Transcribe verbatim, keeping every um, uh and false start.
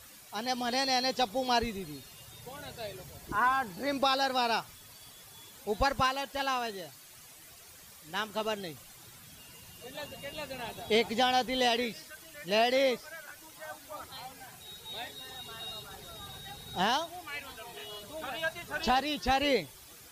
અને મને ને એને ચપ્પુ મારી દીધી. કોણ હતા એ લોકો? આ ડ્રીમ પાર્લર વાળા ઉપર પાર્લર ચલાવે છે, નામ ખબર નહીં. કેટલા જણા હતા? એક જણ હતી લેડીઝ. લેડીઝ હા, છરી છરી